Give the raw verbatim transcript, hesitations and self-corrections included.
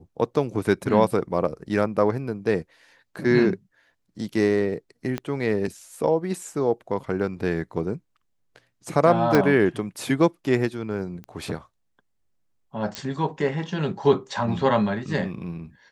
어떤 곳에 음, 들어와서 말 일한다고 했는데 그 음, 이게 일종의 서비스업과 관련돼 있거든. 아, 사람들을 오케이. 좀 즐겁게 해주는 곳이야. 아, 즐겁게 해주는 곳, 음, 장소란 음, 말이지? 음, 음.